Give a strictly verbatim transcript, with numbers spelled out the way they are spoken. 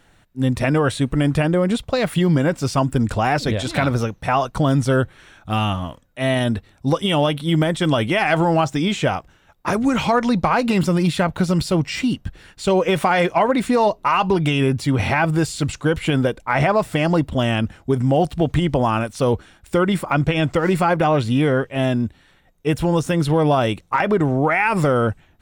Nintendo or Super Nintendo and just play a few minutes of something classic, yeah. just kind of as a palate cleanser. Uh, and, you know, like you mentioned, like, yeah, everyone wants the eShop. I would hardly buy games on the eShop because I'm so cheap. So if I already feel obligated to have this subscription that I have a family plan with multiple people on it, so thirty, I'm paying thirty-five dollars a year, and it's one of those things where, like, I would rather